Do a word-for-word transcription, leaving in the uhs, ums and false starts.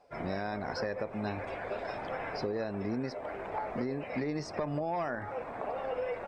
Ayan, nakaset up na. So yan, linis, linis pa more.